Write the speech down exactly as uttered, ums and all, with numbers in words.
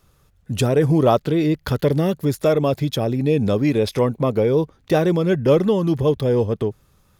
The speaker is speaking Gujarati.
જ્યારે હું રાત્રે એક ખતરનાક વિસ્તારમાંથી ચાલીને નવી રેસ્ટોરન્ટમાં ગયો ત્યારે મને ડરનો અનુભવ થયો હતો.